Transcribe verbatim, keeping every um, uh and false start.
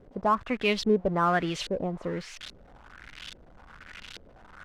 The doctor gives me banalities for answers.